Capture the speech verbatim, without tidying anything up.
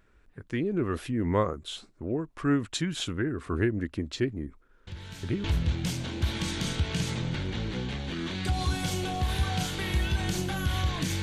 At the end of a few months, the war proved too severe for him to continue, and he